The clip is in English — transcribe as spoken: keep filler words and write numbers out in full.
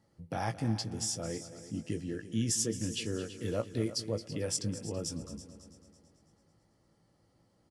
Back into the site, you give your e-signature, it updates what the estimate was and